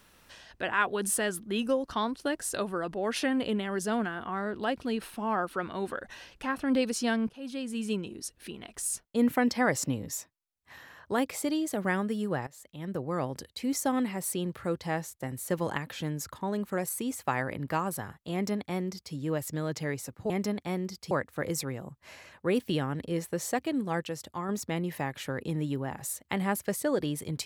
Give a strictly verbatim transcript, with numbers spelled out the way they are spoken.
But Atwood says legal conflicts over abortion in Arizona are likely far from over. Catherine Davis-Young, K J Z Z News, Phoenix. In Fronteras News. Like cities around the U S and the world, Tucson has seen protests and civil actions calling for a ceasefire in Gaza and an end to U S military support and an end to support for Israel. Raytheon is the second largest arms manufacturer in the U S and has facilities in